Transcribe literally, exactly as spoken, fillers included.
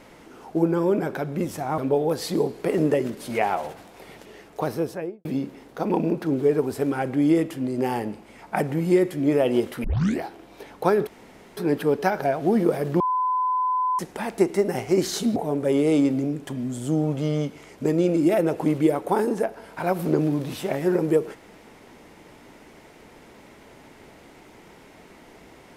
Unaona kabisa ambao wasiopenda nchi yao. Kwa sasa hivi kama mtu ungeweza kusema adui yetu ni nani? Adui yetu ni yule aliyetuibia. Kwani tunachotaka huyu adui sipate tena heshima kwamba yeye ni mtu mzuri na nini, yeye anakuibia kwanza alafu namrudishia hela, anambia